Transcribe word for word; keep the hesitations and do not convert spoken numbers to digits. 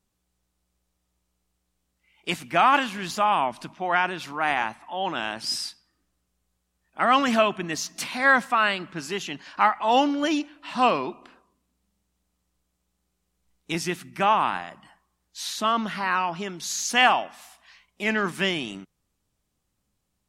If God is resolved to pour out His wrath on us, our only hope in this terrifying position, our only hope is if God somehow Himself intervened